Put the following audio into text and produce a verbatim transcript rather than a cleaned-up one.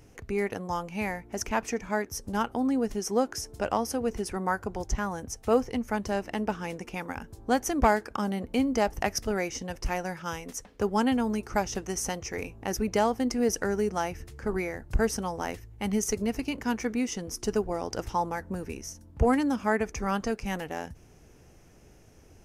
beard and long hair, has captured hearts not only with his looks, but also with his remarkable talents, both in front of and behind the camera. Let's embark on an in-depth exploration of Tyler Hynes, the one and only crush of this century, as we delve into his early life, career, personal life, and his significant contributions to the world of Hallmark movies. Born in the heart of Toronto, Canada,